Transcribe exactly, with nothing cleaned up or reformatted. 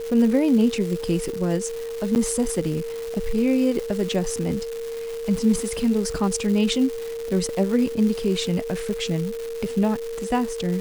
From the very nature of the case, it was, of necessity, a period of adjustment, and to Missus Kendall's consternation, there was every indication of friction, if not disaster,